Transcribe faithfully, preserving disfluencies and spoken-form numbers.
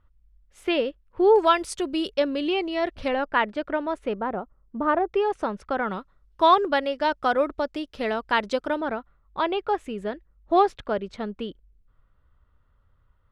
ସେ 'ହୁ wants two ବି ଏ millionaire' ଖେଳ କାର୍ଯ୍ୟକ୍ରମ ସେବାର ଭାରତୀୟ ସଂସ୍କରଣ 'କୌନ୍ ବନେଗା କରୋଡ଼୍‌ପତି' ଖେଳ କାର୍ଯ୍ୟକ୍ରମର ଅନେକ ସିଜନ୍ ହୋଷ୍ଟ୍ କରିଛନ୍ତି ।